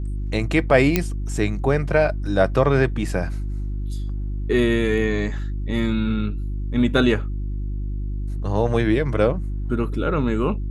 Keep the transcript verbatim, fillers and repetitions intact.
¿En qué país se encuentra la Torre de Pisa? Eh, en, en Italia. Oh, muy bien, bro. Pero claro, amigo.